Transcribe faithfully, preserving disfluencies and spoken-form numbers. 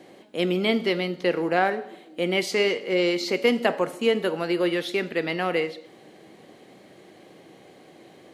eminentemente rural, en ese eh, setenta por ciento, como digo yo siempre, menores,